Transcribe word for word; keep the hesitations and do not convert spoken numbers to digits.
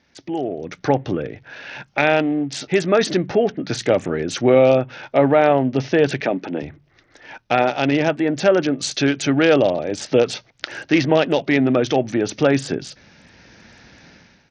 explored properly. And his most important discoveries were around the theatre company. Uh, and he had the intelligence to, to realise that these might not be in the most obvious places.